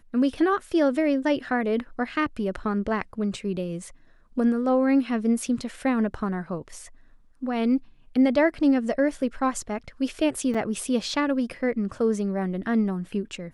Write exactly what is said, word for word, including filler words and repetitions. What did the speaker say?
and we cannot feel very light-hearted or happy upon black wintry days, when the lowering heavens seem to frown upon our hopes. When, in the darkening of the earthly prospect, we fancy that we see a shadowy curtain closing round an unknown future.